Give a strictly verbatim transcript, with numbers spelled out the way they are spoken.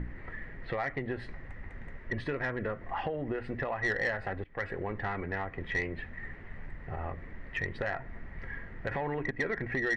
So I can just, instead of having to hold this until I hear S, I just press it one time and now I can change, uh, change that. If I want to look at the other configuration,